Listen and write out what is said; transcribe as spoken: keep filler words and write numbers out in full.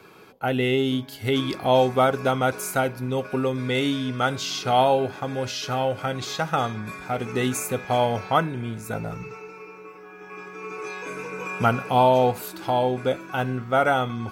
علیک هی آوردمت صد نقل و می، من شاهم و شاهنشهم پرده سپاهان می زنم. من آفتاب انورم